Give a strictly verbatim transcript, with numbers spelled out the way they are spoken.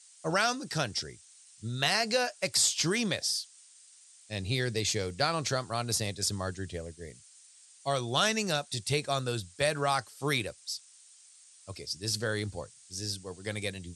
around the country, MAGA extremists, and here they show Donald Trump, Ron DeSantis, and Marjorie Taylor Greene, are lining up to take on those bedrock freedoms. Okay, so this is very important because this is where we're going to get into